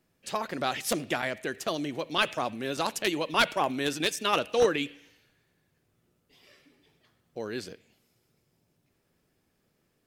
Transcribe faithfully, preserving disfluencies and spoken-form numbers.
talking about some guy up there telling me what my problem is. I'll tell you what my problem is, and it's not authority. Or is it?